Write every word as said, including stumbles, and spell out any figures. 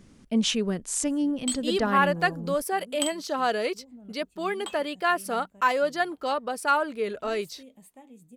And she went singing into the dining room. ई भारतक दोसर एहन शहर अछि जे पूर्ण तरीका सँ आयोजन कऽ बसाओल गेल अछि।